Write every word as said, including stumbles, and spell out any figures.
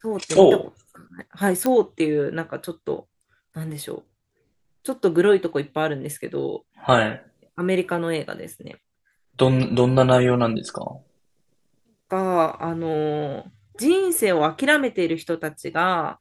そうって見たこそとない。はい、そうっていう、なんかちょっと、なんでしょう。ちょっとグロいとこいっぱいあるんですけど、う。はい。アメリカの映画ですね。どん、どんな内容なんですか？が、あのー人生を諦めている人たちが、